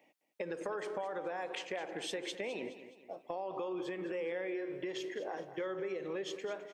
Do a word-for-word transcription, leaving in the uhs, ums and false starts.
In the first part of Acts chapter sixteen, Paul goes into the area of Derbe and Lystra,